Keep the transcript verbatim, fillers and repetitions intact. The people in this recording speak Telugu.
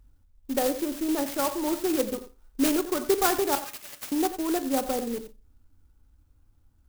దయచేసి నా షాప్ మూసేయొద్దు. నేను కొద్దిపాటి రా చిన్న పూల వ్యాపారిని.